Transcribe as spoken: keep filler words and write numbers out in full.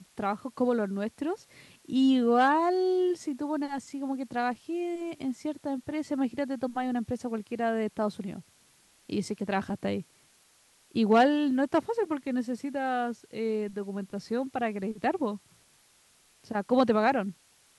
trabajos como los nuestros. Igual, si tú pones así como que trabajé en cierta empresa, imagínate tomar una empresa cualquiera de Estados Unidos y dices que trabajaste ahí. Igual no es tan fácil porque necesitas eh, documentación para acreditar, po. O sea, ¿cómo te pagaron?